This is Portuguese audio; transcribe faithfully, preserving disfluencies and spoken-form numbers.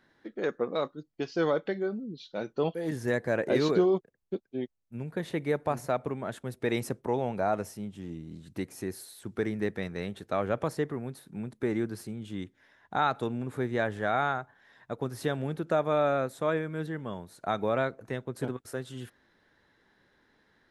É, pra- porque você vai pegando isso, cara. Então, Pois é, cara, é isso que eu eu, eu digo. nunca cheguei a passar por uma, acho que uma experiência prolongada, assim, de, de ter que ser super independente e tal. Já passei por muitos, muito período, assim, de, ah, todo mundo foi viajar. Acontecia muito, tava só eu e meus irmãos. Agora tem acontecido bastante